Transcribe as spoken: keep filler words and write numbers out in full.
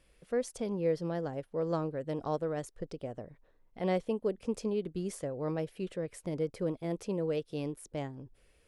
The first ten years of my life were longer than all the rest put together, and I think would continue to be so were my future extended to an Antinoachian span.